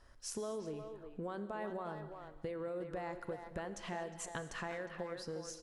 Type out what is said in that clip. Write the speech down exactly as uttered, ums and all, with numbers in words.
Slowly, one by one, they rode back with bent heads on tired horses,